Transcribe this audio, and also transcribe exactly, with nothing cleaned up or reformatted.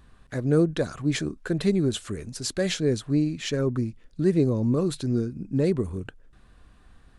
I have no doubt we shall continue as friends, especially as we shall be living almost in the neighborhood.